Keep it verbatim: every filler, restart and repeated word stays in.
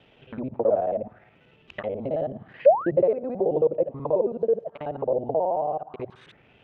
pray. Amen. Today we will look at Moses and the law